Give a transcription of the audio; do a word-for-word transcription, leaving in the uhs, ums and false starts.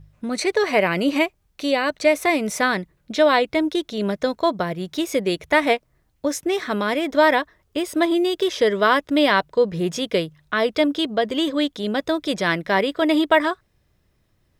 मुझे तो हैरानी है कि आप जैसा इंसान जो आइटम की कीमतों को बारीकी से देखता है, उसने हमारे द्वारा इस महीने की शुरुआत में आपको भेजी गई आइटम की बदली हुई कीमतों की जानकारी को नहीं पढ़ा।